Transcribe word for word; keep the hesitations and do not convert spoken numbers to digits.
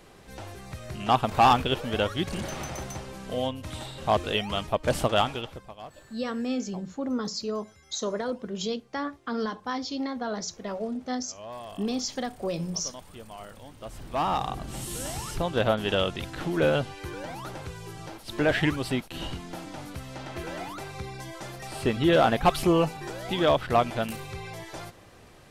nach ein paar Angriffen wieder wütend und hat eben ein paar bessere Angriffe parat. Hi ha més informació sobre el projecte en la pàgina de les preguntes oh. més freqüents. Also noch viermal und das war's. Und wir hören wieder die coole Splash Hill Musik. Sehen hier eine Kapsel, die wir aufschlagen können.